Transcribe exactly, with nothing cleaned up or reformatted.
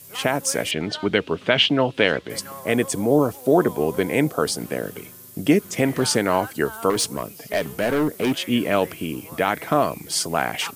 chat sessions with a professional therapist, and it's more affordable than in-person therapy. Get ten percent off your first month at betterhelp.com slash